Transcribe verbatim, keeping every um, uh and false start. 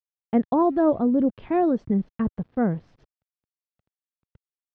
and although a little carelessness at the first,